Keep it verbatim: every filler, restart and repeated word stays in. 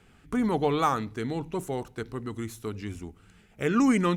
Il primo collante molto forte è proprio Cristo Gesù. E lui non